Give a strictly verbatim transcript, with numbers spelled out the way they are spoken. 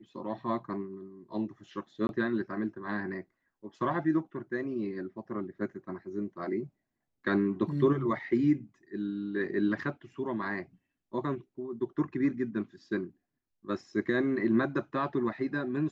بصراحة كان من أنظف الشخصيات يعني اللي اتعاملت معاها هناك. وبصراحة في دكتور تاني الفترة اللي فاتت أنا حزنت عليه، كان الدكتور امم الوحيد اللي, اللي خدت صورة معاه. هو كان دكتور كبير جدا في السن، بس كان المادة بتاعته الوحيدة من